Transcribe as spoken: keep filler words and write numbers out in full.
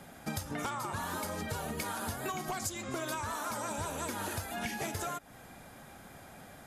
Non pas chic là.